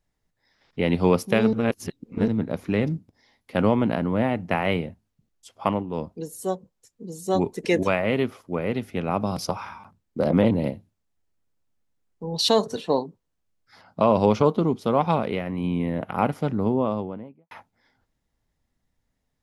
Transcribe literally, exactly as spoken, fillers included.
يعني هو مم. استخدم السيناريو من الافلام كنوع من انواع الدعايه. سبحان الله. بالظبط و... بالظبط كده. وعرف وعرف يلعبها صح بامانه يعني. هو شاطر هو. اه هو شاطر، وبصراحه يعني عارفه اللي هو هو ناجح.